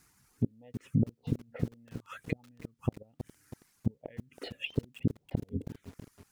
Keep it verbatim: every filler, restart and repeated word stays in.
Match-boxing trainer Carmelo Prada, who helped shape his style.